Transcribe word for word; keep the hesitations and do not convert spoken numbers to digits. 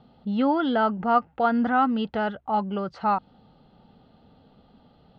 यो लगभग पन्ध्र मिटर अग्लो छ।